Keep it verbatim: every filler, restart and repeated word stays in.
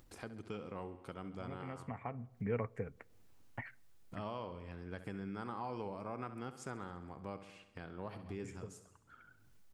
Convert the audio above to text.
بتحب تقرا والكلام ده. ممكن انا اسمع حد بيقرا كتاب. اه يعني، لكن ان انا اقعد واقرا انا بنفسي انا ما اقدرش، يعني الواحد مفيش بيزهق طب. الصراحة.